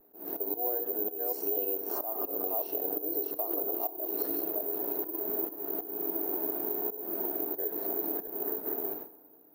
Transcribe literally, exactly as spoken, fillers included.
The Lord makes a proclamation. What is this proclamation that we see somebody? Very easy.